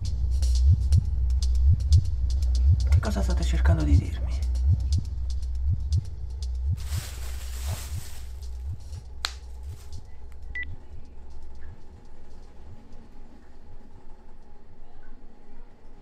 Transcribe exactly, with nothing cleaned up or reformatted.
Cosa state cercando di dirmi?